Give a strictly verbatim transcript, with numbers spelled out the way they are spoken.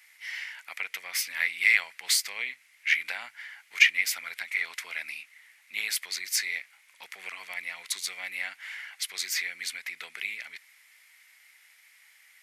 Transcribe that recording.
A preto vlastne aj jeho postoj, Žida, voči nej Samaritánke je otvorený. Nie je z pozície opovrhovania, odsudzovania, z pozície my sme tí dobrí, aby